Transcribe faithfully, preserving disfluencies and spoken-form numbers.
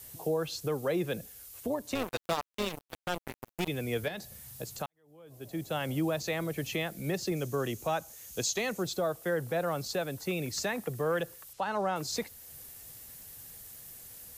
Of course, the Raven. fourteen of the top teams in the country competing in the event. That's Tiger Woods, the two-time U S amateur champ, missing the birdie putt. The Stanford star fared better on seventeen. He sank the bird. Final round six.